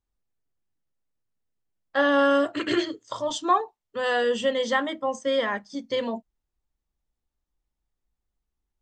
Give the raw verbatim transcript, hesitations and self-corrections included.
Euh, franchement, euh, je n'ai jamais pensé à quitter mon